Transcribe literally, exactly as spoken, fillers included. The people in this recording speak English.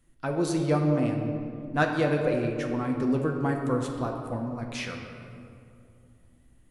I was a young man, not yet of age, when I delivered my first platform lecture.